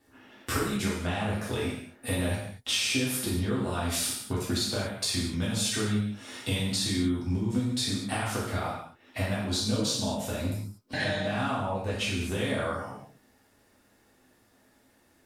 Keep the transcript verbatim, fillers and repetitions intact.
pretty dramatically in a shift in your life with respect to ministry, into moving to Africa, and that was no small thing. And now that you're there,